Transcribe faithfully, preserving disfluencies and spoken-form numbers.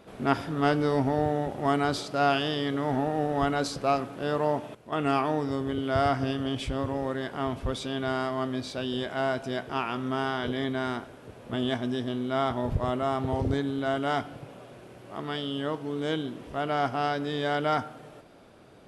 نحمده ونستعينه ونستغفره ونعوذ بالله من شرور أنفسنا ومن سيئات أعمالنا، من يهده الله فلا مضل له ومن يضلل فلا هادي له،